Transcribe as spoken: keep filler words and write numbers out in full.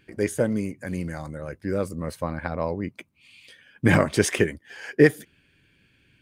They send me an email and they're like, dude, that was the most fun I had all week. No, just kidding. If